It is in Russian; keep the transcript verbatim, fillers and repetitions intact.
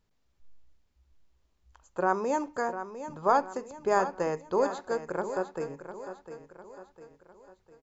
строменко двадцать пятая точка красоты